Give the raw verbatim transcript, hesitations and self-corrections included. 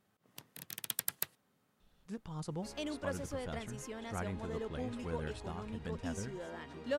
En un proceso de transición hacia un modelo público, económico y ciudadano.